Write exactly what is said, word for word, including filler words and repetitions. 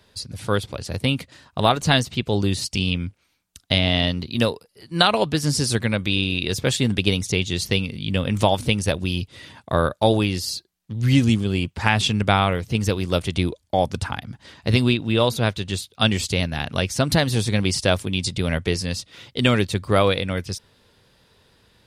in the first place. I think a lot of times people lose steam, and you know, not all businesses are going to be, especially in the beginning stages, thing you know, involve things that we are always really, really passionate about, or things that we love to do all the time. I think we we also have to just understand that. Like sometimes there's going to be stuff we need to do in our business in order to grow it, in order to